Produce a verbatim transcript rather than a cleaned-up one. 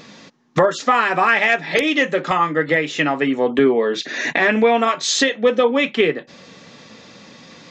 Verse five, I have hated the congregation of evildoers, and will not sit with the wicked.